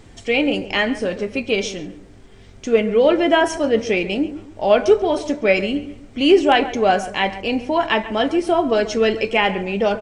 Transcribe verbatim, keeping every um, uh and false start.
training and certification. To enroll with us for the training or to post a query, please write to us at info at multisoft virtual academy dot com.